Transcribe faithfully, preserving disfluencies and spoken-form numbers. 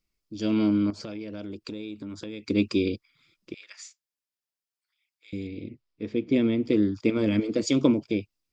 Yo no, no sabía darle crédito, no sabía creer que, que era así. Eh, efectivamente el tema de la alimentación como que